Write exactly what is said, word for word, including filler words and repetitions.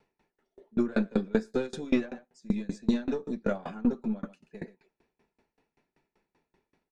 Durante el resto de su vida, siguió enseñando y trabajando como arquitecto.